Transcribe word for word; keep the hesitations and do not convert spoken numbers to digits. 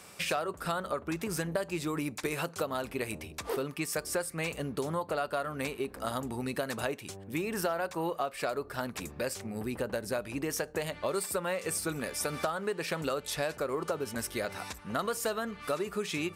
शाहरुख खान और प्रीति जिंटा की जोड़ी बेहद कमाल की रही थी। फिल्म की सक्सेस में इन दोनों कलाकारों ने एक अहम भूमिका निभाई थी। वीर ज़ारा को आप शाहरुख खान की बेस्ट मूवी का दर्जा भी दे सकते हैं और उस समय इस फिल्म ने संतानवे दशमलव छह करोड़ का बिजनेस किया था। नंबर सेवन, कभी खुशी